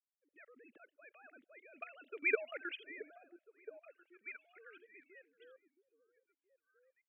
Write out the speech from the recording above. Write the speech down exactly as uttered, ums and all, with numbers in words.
Never been touched by violence, by gun violence, that we don't understand. We don't understand. We don't understand.